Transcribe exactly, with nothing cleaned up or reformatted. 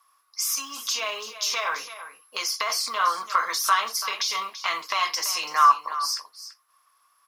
C J Cherryh is best known for her science fiction and fantasy novels.